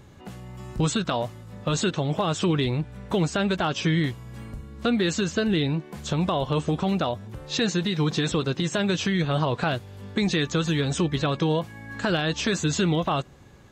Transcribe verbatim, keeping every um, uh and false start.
不是岛，而是童话树林，共三个大区域，分别是森林、城堡和浮空岛。现实地图解锁的第三个区域很好看，并且折纸元素比较多，看来确实是魔法。